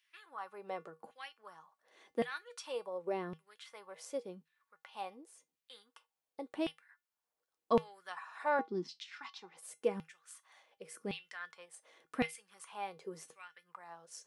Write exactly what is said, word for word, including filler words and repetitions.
Now I remember quite well that on the table round which they were sitting were pens, ink, and paper. "Oh, the heartless, treacherous scoundrels!" exclaimed Dantès, pressing his hand to his throbbing brows.